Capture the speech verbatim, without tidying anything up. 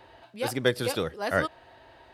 Yep. Let's get back to the yep. story. Let's All right.